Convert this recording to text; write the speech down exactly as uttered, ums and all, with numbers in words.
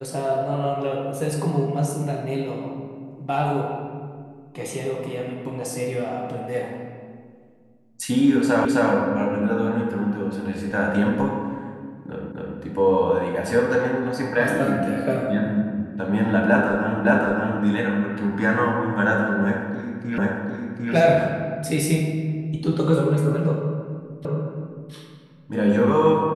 O sea, no, no, no, o sea, es como más un anhelo vago que así algo que ya me ponga serio a aprender. Sí, o sea, o sea, para aprender a tocar un instrumento se necesita tiempo, no- no, tipo dedicación también, no siempre hay, Bastante, y ajá. también, también la plata, ¿no? Plata, ¿no? Dinero, porque un piano muy barato no es, que- que- no es, que- que yo sé. Claro, sí, sí. ¿Y tú tocas algún instrumento? Mira, yo